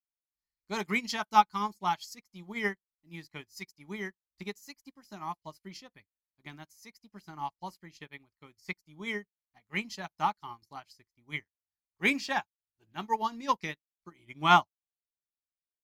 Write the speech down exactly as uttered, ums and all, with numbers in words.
Go to greenchef.com slash 60weird and use code sixty weird to get sixty percent off plus free shipping. Again, that's sixty percent off plus free shipping with code sixty weird at greenchef.com slash 60weird. Green Chef, the number one meal kit for eating well.